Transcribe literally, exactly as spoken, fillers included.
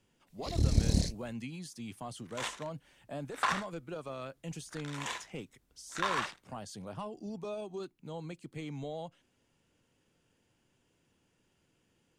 One of them is Wendy's, the fast food restaurant, and they've come up with a bit of an interesting take. Surge pricing, like how Uber would you know, make you pay more